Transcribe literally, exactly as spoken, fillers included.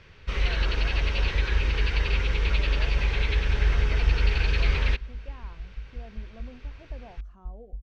ทุกอย่างทีละนิดแล้วมึงก็ให้ไปบอกเขา